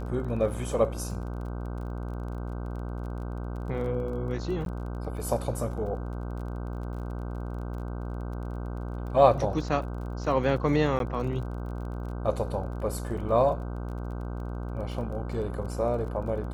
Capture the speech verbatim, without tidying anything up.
peu, mais on a vu sur la piscine. Euh, vas-y, hein. Ça fait cent trente-cinq euros. Ah, attends. Du coup, ça, ça revient à combien hein, par nuit? Attends, attends, parce que là, la chambre, ok, elle est comme ça, elle est pas mal et tout.